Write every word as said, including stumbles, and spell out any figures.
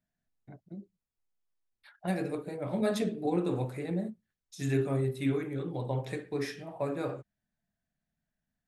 Hı hı. Ha, evet, Vakayeme. Ama bence bu arada Vakayeme sizde gayet iyi oynuyor. Adam tek başına hala